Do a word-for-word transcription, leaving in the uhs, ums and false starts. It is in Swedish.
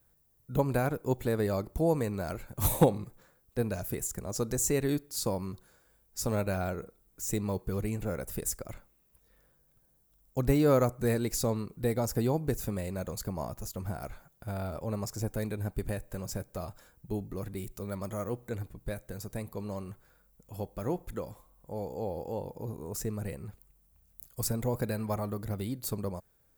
De där upplever jag påminner om den där fisken. Alltså det ser ut som såna där simma upp i urinröret fiskar. Och det gör att det, liksom, det är ganska jobbigt för mig när de ska matas, de här. Uh, och när man ska sätta in den här pipetten och sätta bubblor dit. Och när man drar upp den här pipetten så tänk om någon hoppar upp då och, och, och, och, och simmar in. Och sen råkar den vara då gravid som de har.